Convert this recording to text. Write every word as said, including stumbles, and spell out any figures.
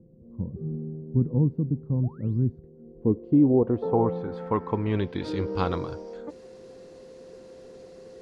cost, but also becomes a risk for key water sources for communities in Panama.